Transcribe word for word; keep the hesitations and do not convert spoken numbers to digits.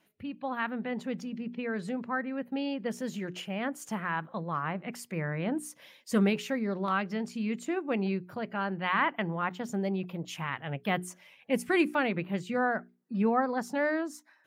people haven't been to a D P P or a Zoom party with me, this is your chance to have a live experience. So make sure you're logged into YouTube when you click on that and watch us, and then you can chat. And it gets, it's pretty funny because your, your listeners